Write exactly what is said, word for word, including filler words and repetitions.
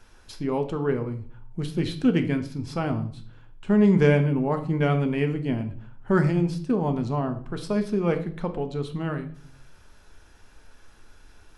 the altar railing, which they stood against in silence, turning then and walking down the nave again, her hand still on his arm, precisely like a couple just married.